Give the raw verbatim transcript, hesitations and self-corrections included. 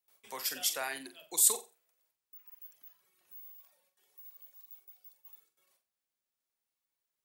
Pochenstein au saut.